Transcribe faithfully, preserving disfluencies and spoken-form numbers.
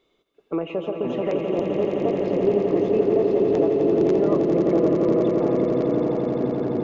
Amb això s'aconsegueix un efecte que seria impossible sense la comunió entre les dues parts.